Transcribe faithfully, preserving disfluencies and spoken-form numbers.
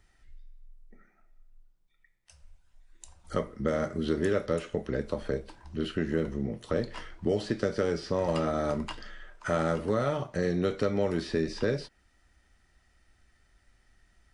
Hop, ben, vous avez la page complète en fait de ce que je viens de vous montrer. Bon, c'est intéressant à, à avoir, et notamment le C S S.